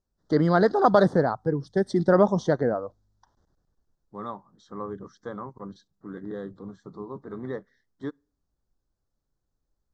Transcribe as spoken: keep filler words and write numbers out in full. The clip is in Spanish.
Que mi maleta no aparecerá, pero usted sin trabajo se ha quedado. Bueno, eso lo dirá usted, ¿no? Con esa chulería y con eso todo. Pero mire, yo